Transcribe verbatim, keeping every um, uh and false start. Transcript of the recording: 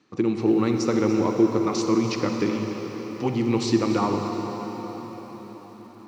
A ty jenom follow na Instagramu a koukat na storíčka, který podivnosti tam dává.